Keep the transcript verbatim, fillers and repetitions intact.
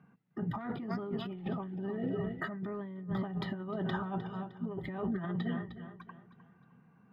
The park is located on the Cumberland Plateau atop Lookout Mountain.